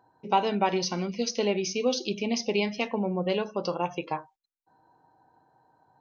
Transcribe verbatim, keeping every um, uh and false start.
Ha participado en varios anuncios televisivos y tiene experiencia como modelo fotográfica.